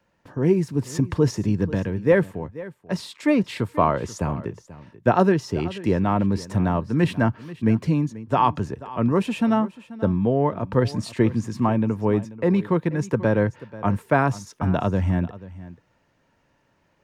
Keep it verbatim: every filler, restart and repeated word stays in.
Praise with simplicity the better. Therefore, a straight shofar is sounded. The other sage, the anonymous Tana of the Mishnah, maintains the opposite. On Rosh Hashanah, the more a person straightens his mind and avoids any crookedness, the better. On fasts, on the other hand,